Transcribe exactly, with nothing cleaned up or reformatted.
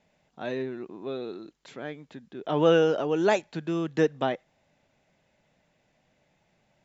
I will trying to do I will I will like to do dirt bike